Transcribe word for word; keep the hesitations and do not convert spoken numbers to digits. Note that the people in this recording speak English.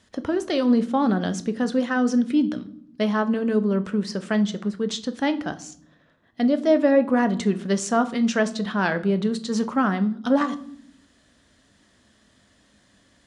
Suppose they only fawn on us because we house and feed them. They have no nobler proofs of friendship with which to thank us. And if their very gratitude for this self-interested hire be adduced as a crime, alas!